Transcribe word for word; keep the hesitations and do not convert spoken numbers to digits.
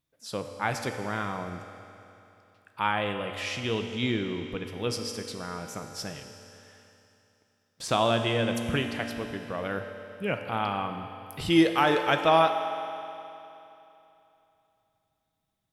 So if I stick around, I like shield you, but if Alyssa sticks around, it's not the same. Solid idea. That's pretty textbook Big Brother. Yeah. Um, he, I, I thought